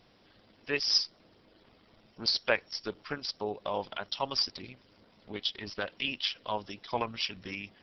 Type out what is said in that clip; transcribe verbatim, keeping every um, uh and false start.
This respects the principle of atomicity, which is that each of the columns should be